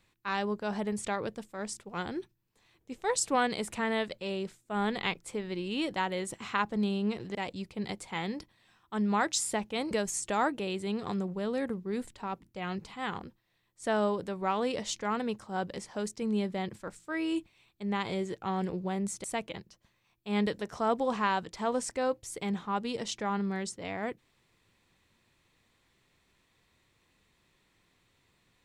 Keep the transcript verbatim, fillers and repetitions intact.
I will go ahead and start with the first one. The first one is kind of a fun activity that is happening that you can attend. On March second, go stargazing on the Willard Rooftop downtown. So the Raleigh Astronomy Club is hosting the event for free, and that is on Wednesday second. And the club will have telescopes and hobby astronomers there.